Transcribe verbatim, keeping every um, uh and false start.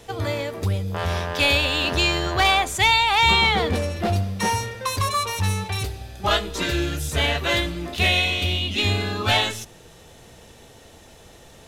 Live with K U S N. one two seven K U S N.